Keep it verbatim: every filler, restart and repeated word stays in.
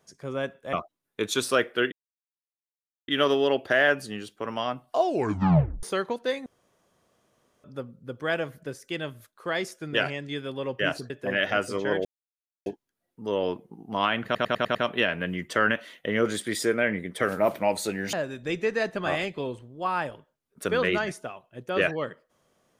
because I, I oh, it's just like they're, you know, the little pads, and you just put them on. Oh, circle thing. The the bread of the skin of Christ, and they yeah. hand you the little piece yes. of it, and it has a little little line. Come, come, come, come. Yeah, and then you turn it, and you'll just be sitting there, and you can turn it up, and all of a sudden you're. Yeah, they did that to my oh. ankle. It was wild. It's it feels amazing. Nice though. It does yeah. work.